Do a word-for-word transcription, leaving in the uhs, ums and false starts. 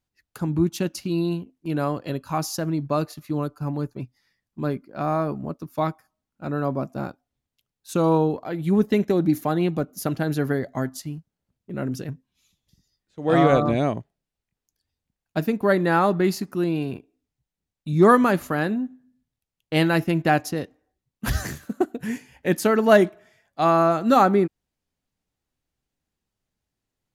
kombucha tea, you know, and it costs seventy bucks if you want to come with me. I'm like, uh, what the fuck? I don't know about that. So uh, you would think that would be funny, but sometimes they're very artsy. You know what I'm saying? So where are you uh, at now? I think right now, basically, you're my friend, and I think that's it. It's sort of like, uh, no, I mean,